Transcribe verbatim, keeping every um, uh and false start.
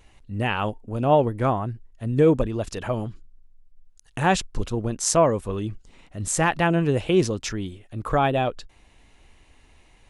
Now, when all were gone, and nobody left at home, Ashputtel went sorrowfully and sat down under the hazel tree and cried out,